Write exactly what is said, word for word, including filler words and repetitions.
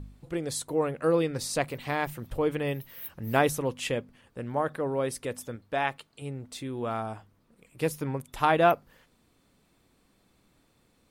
Opening the scoring early in the second half from Toivonen, a nice little chip. Then Marco Reus gets them back into, uh, gets them tied up.